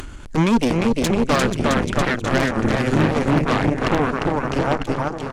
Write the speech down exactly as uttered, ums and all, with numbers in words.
Immediately, guards, guards, guards, guards,